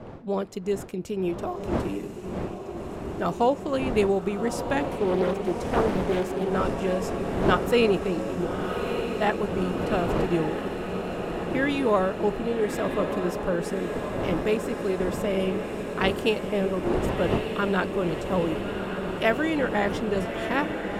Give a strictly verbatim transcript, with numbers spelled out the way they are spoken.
want to discontinue talking to you. Now, hopefully they will be respectful enough to tell you this and not just not say anything anymore. That would be tough to deal with. Here you are opening yourself up to this person, and basically they're saying, I can't handle this, but I'm not going to tell you. Every interaction doesn't have